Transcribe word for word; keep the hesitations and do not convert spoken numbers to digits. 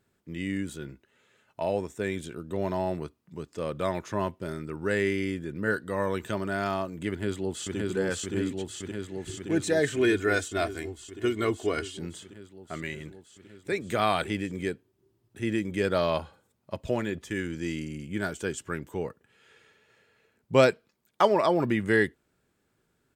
news and all the things that are going on with, with uh, Donald Trump and the raid and Merrick Garland coming out and giving his little stupid his ass speech, his little, his little, which actually addressed nothing, took no questions. I mean, thank God he didn't get he didn't get uh, appointed to the United States Supreme Court. But I want I want to be very